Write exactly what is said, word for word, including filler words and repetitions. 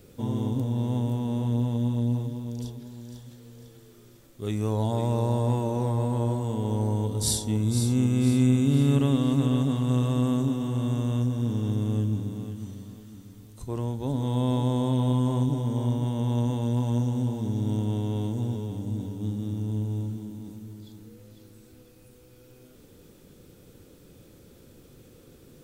ويا أسيرا قربان